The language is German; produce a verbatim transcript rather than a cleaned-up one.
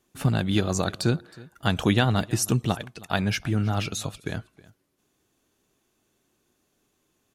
Von Avira sagte, ein Trojaner ist und bleibt eine Spionagesoftware.